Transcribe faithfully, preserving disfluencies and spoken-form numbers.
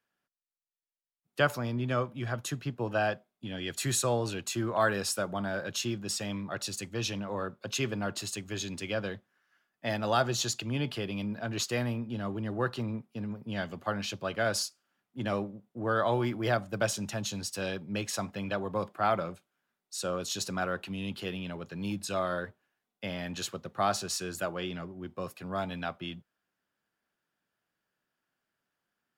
Definitely. And, you know, you have two people that, you know, you have two souls or two artists that want to achieve the same artistic vision or achieve an artistic vision together. And a lot of it's just communicating and understanding, you know, when you're working in, you know, have a partnership like us, you know, we're always, we have the best intentions to make something that we're both proud of. So it's just a matter of communicating, you know, what the needs are and just what the process is. That way, you know, we both can run and not be